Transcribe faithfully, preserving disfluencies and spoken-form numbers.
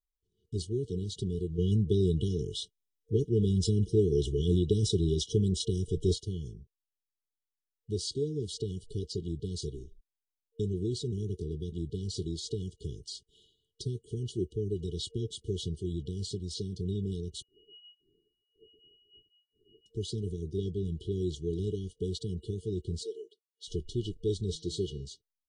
is worth an estimated one billion dollars. What remains unclear is why Udacity is trimming staff at this time. The scale of staff cuts at Udacity. In a recent article about Udacity's staff cuts, TechCrunch reported that a spokesperson for Udacity sent an email explaining percent of our global employees were laid off based on carefully considered, strategic business decisions.